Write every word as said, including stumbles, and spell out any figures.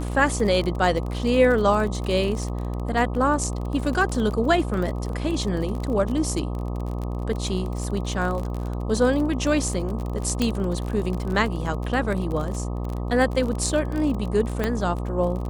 fascinated by the clear, large gaze that at last he forgot to look away from it occasionally toward Lucy. But she, sweet child, was only rejoicing that Stephen was proving to Maggie how clever he was, and that they would certainly be good friends after all.